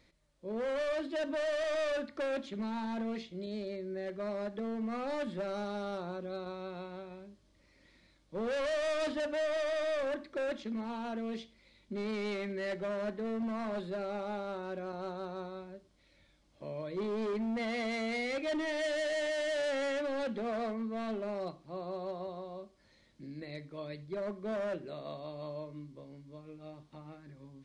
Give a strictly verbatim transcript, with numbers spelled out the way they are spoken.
Ozdebolt kocsmárosné, megadom az árát. Ozdebolt kocsmárosné, megadom az árát. Ha én meg nem adom valaha, megadja galambom valaháról